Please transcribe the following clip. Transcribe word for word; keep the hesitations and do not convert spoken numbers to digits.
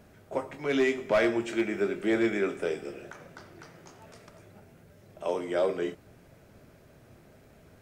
ಕೊಟ್ಟ ಮೇಲೆ ಈಗ ಬಾಯಿ ಮುಚ್ಕೊಂಡಿದ್ದಾರೆ, ಬೇರೆದು ಹೇಳ್ತಾ ಇದ್ದಾರೆ. ಅವ್ರಿಗೆ ಯಾವ ನೈ